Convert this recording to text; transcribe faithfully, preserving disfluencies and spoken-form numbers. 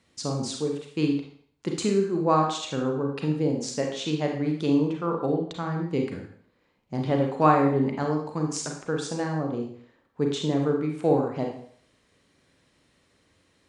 on swift feet. The two who watched her were convinced that she had regained her old-time vigor and had acquired an eloquence of personality which never before had